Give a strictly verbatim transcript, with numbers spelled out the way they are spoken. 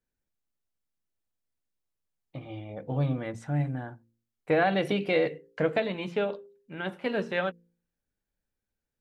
Eh, uy, me suena. Que dale, sí, que creo que al inicio no es que los llevan